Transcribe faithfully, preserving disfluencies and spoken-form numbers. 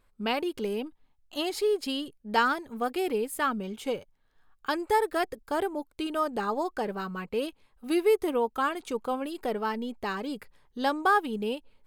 Mediclaim, એંશી જી દાન વગેરે સામેલ છે. અંતર્ગત કરમુક્તિનો દાવો કરવા માટે વિવિધ રોકાણ ચૂકવણી કરવાની તારીખ લંબાવીને